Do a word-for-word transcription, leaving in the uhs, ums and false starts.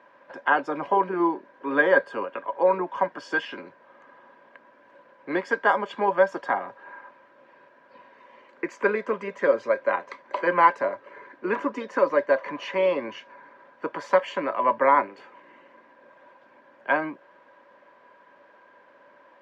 It adds a whole new layer to it, a whole new composition. It makes it that much more versatile. It's the little details like that. They matter. Little details like that can change the perception of a brand. And